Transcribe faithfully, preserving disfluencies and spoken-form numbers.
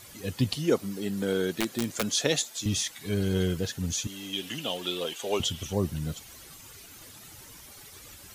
Ja, det giver dem en, øh, det, det er en fantastisk, øh, hvad skal man sige, lynafleder i forhold til befolkningen.